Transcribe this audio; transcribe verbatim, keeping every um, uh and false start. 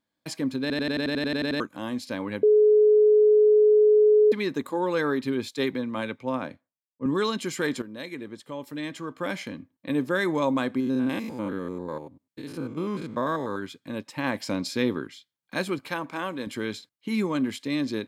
Ask him today, Einstein would have to me that the corollary to his statement might apply. When real interest rates are negative, it's called financial repression, and it very well might be the natural world. It's a boom to borrowers and a tax on savers. As with compound interest, he who understands it